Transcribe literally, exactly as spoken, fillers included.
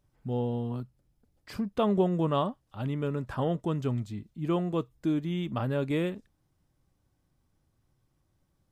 뭐 출당 권고나 아니면은 당원권 정지 이런 것들이 만약에